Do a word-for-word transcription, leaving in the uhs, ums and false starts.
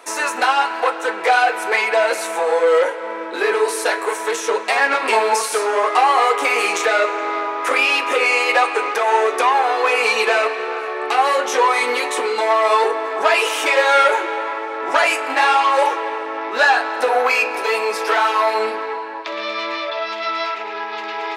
This is not what the gods made us for. Little sacrificial animals in the store, all caged up, prepaid out the door, don't wait up. I'll join you tomorrow, right here, right now. Let the weaklings drown.